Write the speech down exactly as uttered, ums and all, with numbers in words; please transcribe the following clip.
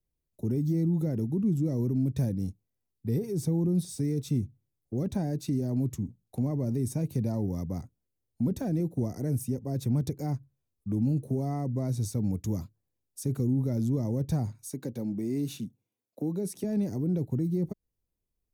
Kurege ya ruga da gudu zuwa wurin mutane. Da ya isa wurinsu sai ya ce, wata ya ce ya mutu kuma ba zai sake dawowa ba. Mutane kuwa a ransu ya ɓaci matuƙa, domin kuwa ba su son mutuwa. Suka ruga zuwa wata suka tambaye shi ko gaskiya ne abin da kurege ya faɗa.